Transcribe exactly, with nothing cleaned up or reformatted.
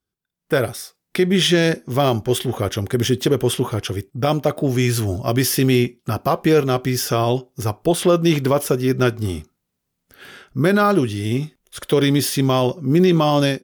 Teraz, kebyže vám poslucháčom, kebyže tebe poslucháčovi dám takú výzvu, aby si mi na papier napísal za posledných dvadsaťjeden dní mená ľudí, s ktorými si mal minimálne